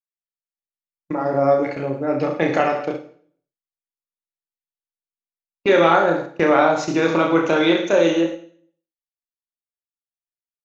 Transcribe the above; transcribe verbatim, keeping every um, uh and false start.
Más agradable que los veas do en carácter. ¿Qué va? ¿Qué va? Si yo dejo la puerta abierta, ella